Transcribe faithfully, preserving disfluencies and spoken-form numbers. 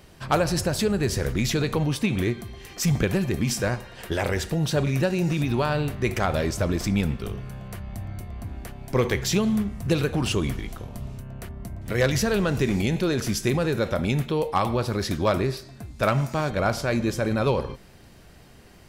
a las estaciones de servicio de combustible, sin perder de vista la responsabilidad individual de cada establecimiento. Protección del recurso hídrico. Realizar el mantenimiento del sistema de tratamiento aguas residuales, trampa, grasa y desarenador.